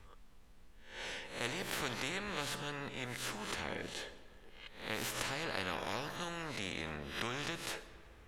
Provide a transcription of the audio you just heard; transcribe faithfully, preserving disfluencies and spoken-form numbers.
Er lebt von dem, was man ihm zuteilt. Er ist Teil einer Ordnung, die ihn duldet